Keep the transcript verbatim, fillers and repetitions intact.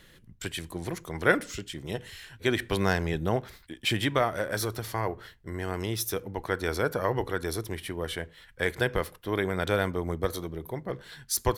przeciwko wróżkom, wręcz przeciwnie. Kiedyś poznałem jedną. Siedziba E Z T V miała miejsce obok Radia Z, a obok Radia Z mieściła się knajpa, w której menadżerem był mój bardzo dobry kumpel. Spod